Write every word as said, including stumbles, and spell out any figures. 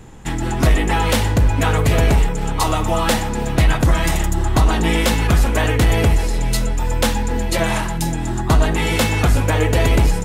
Late at night, not okay. All I want, and I pray, all I need are some better days. Yeah, all I need are some better days.